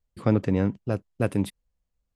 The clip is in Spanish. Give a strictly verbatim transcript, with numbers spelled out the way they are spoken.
cuando tenían la, la atención